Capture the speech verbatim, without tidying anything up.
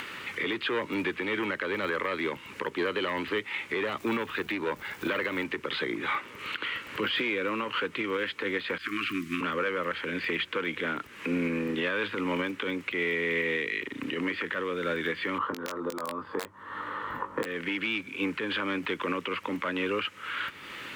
El hecho de tener una cadena de radio, propiedad de la ONCE, era un objetivo largamente perseguido. Pues sí, era un objetivo este que, si hacemos una breve referencia histórica, ya desde el momento en que yo me hice cargo de la Dirección General de la ONCE, eh, viví intensamente con otros compañeros